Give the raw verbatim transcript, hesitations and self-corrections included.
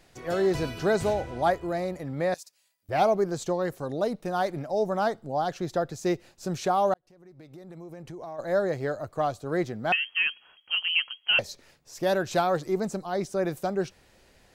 Areas of drizzle, light rain, and mist. That'll be the story for late tonight and overnight. We'll actually start to see some shower activity begin to move into our area here across the region. Scattered showers, even some isolated thunderstorms.